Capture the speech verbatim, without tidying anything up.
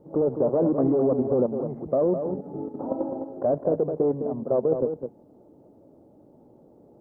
Club de Ràdio Manlleu, emissora municipal, que ha estat emetent en proves